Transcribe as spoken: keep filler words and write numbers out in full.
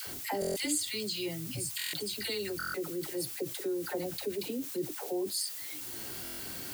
As this region is strategically located with respect to connectivity with ports,